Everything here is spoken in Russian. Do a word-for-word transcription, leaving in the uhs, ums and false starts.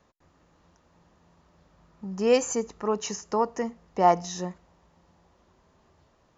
десять про частоты пять же